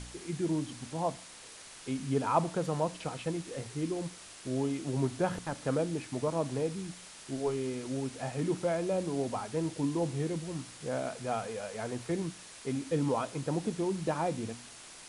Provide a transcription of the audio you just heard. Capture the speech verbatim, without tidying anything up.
قدروا يظبطوها يلعبوا كذا ماتش عشان يتأهلوا، ومنتخب كمان مش مجرد نادي، وتأهلوا فعلا، وبعدين كلهم هربهم. يا يعني الفيلم المع... انت ممكن تقول ده عادي،